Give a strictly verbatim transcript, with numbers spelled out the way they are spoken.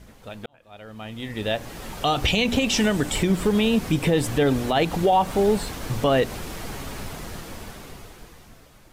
Glad, glad I reminded you to do that. Uh, pancakes are number two for me because they're like waffles, but